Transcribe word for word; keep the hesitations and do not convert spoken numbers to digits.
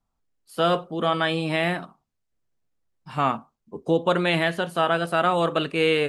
सब पुराना ही है। हाँ, कॉपर में है सर सारा का सारा, और बल्कि